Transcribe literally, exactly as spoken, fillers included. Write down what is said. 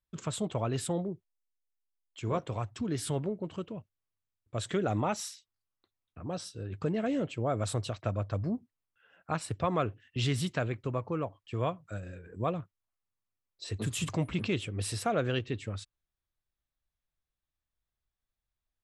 de toute façon, tu auras les cent bons. Tu vois, tu auras tous les cent bons contre toi. Parce que la masse, la masse, elle ne connaît rien, tu vois. Elle va sentir Tabac Tabou. Ah, c'est pas mal. J'hésite avec Tobacco Lore, tu vois. Euh, voilà. C'est tout de suite compliqué, tu vois. Mais c'est ça la vérité, tu vois.